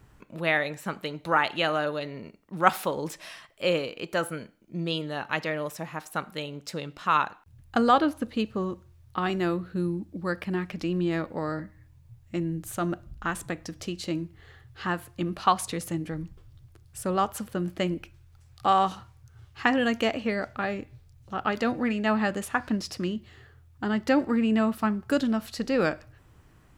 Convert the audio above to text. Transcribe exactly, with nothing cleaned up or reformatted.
wearing something bright yellow and ruffled, it, it doesn't mean that I don't also have something to impart. A lot of the people I know who work in academia or in some aspect of teaching have imposter syndrome. So lots of them think, oh, how did I get here? I I don't really know how this happened to me, and I don't really know if I'm good enough to do it.